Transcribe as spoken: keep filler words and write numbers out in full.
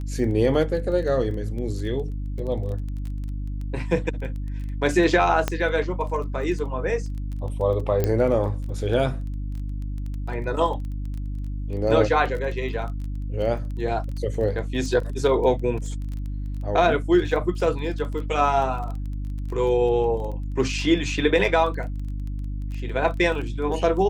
Cinema até que é legal aí, mas museu, pelo amor. Mas você já, você já viajou pra fora do país alguma vez? Pra fora do país ainda não. Você já? Ainda não? Ainda não, não, já, já viajei já. Já? Já. Você foi? Já fiz, já fiz alguns. Algum? Ah, eu fui, já fui pros Estados Unidos, já fui pra, pro, pro Chile. O Chile é bem legal, cara. O Chile vale a pena, a gente tem vontade de voltar.